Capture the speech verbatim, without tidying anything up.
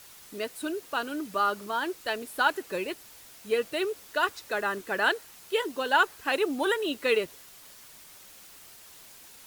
مےٚ ژھن پنن باغوان تمہ ساتہٕ کٔڑتھ ییٚلہ تٔمۍ کچھ کڈان کڈان کینٛہہ گۄلاب تھر مُلہٕ نی کٔڑتھ۔